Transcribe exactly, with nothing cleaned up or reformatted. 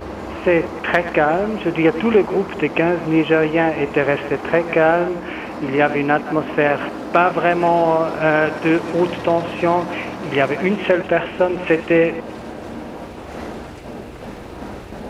C'est très calme, je veux dire, tout le groupe de quinze Nigériens était resté très calme. Il y avait une atmosphère pas vraiment euh, de haute tension. Il y avait une seule personne, c'était